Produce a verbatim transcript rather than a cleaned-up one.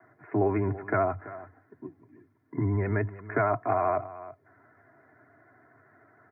Slovinska, Nemecka a